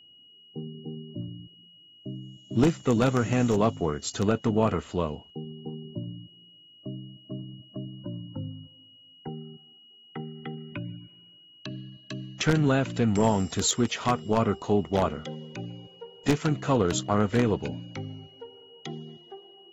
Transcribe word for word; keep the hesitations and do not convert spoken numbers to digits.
Lift the lever handle upwards to let the water flow. Turn left and wrong to switch hot water, cold water. Different colors are available.